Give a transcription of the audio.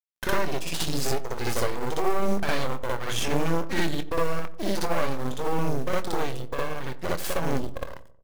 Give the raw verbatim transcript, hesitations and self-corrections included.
Code est utilisé pour des aérodromes, aéroports régionaux, héliports, hydroaérodromes, bateaux héliports et plateformes héliports.